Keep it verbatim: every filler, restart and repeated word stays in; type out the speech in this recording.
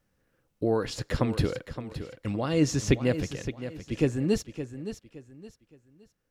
or succumb to it. Come to it. And why is this significant? Because in this, because in this, because in this, because in this.